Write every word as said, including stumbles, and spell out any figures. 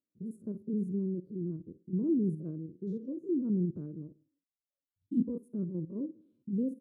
Wystarczy zmiany klimatu. Moim zdaniem rzeczą fundamentalną i podstawową jest